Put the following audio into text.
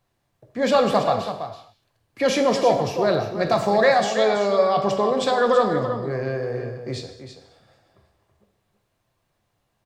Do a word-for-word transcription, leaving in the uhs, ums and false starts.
Ποιος άλλους θα πας? Ποιος είναι ο στόχος σου? Έλα, μεταφορέας ε, αποστολών σε αεροδρόμιο ε, είσαι.